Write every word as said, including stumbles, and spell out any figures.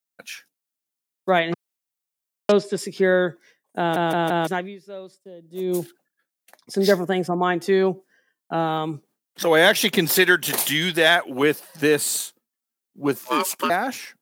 Right. And those to secure. Uh, I've used those to do some different things on mine too. Um, so I actually considered to do that with this, with this cache.